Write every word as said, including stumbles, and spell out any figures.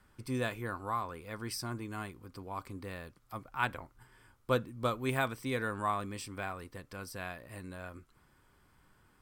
You do that here in Raleigh every Sunday night with The Walking Dead. Um, I don't. But but we have a theater in Raleigh, Mission Valley, that does that. And um,